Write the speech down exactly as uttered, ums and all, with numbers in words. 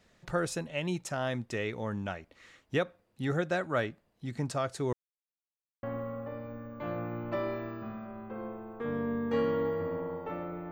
person anytime, day or night. Yep, you heard that right. You can talk to a